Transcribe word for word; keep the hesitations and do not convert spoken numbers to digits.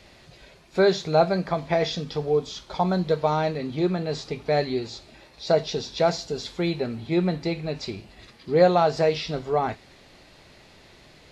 First, love and compassion towards common divine and humanistic values such as justice, freedom, human dignity, realization of right.